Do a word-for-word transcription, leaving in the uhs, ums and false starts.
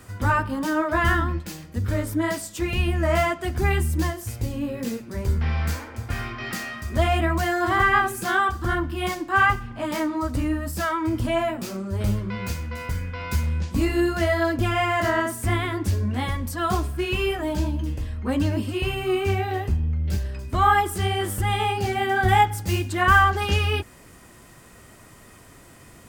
Rocking around the Christmas tree, let the Christmas spirit ring. Later we'll have some pumpkin pie and we'll do some caroling. You will get a sentimental feeling when you hear voices singing, let's be jolly.